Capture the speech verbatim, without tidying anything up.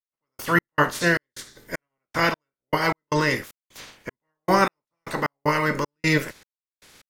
with a three-part series, and I'm going to title it Why We Believe. In part one, I'll talk about why we believe